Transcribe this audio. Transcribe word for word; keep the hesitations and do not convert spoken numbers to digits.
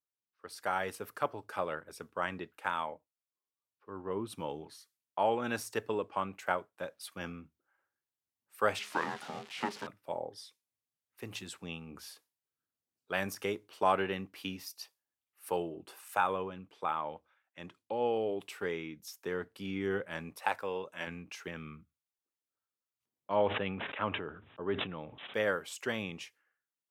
for skies of couple colour as a brinded cow, for rose moles, all in a stipple upon trout that swim, fresh from chestnut falls, finches' wings, landscape plotted and pieced, fold, fallow and plough, and all trades, their gear and tackle and trim. All things counter, original, fair, strange,